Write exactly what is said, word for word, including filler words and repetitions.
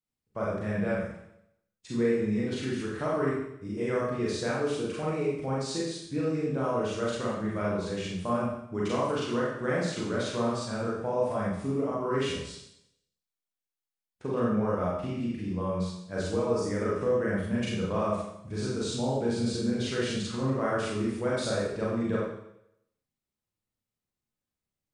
by the pandemic. To aid in the industry's recovery, the A R P established the twenty-eight point six billion dollars Restaurant Revitalization Fund, which offers direct grants to restaurants and other qualifying food operations. To learn more about P P P loans, as well as the other programs mentioned above, visit the Small Business Administration's Coronavirus Relief website at w w w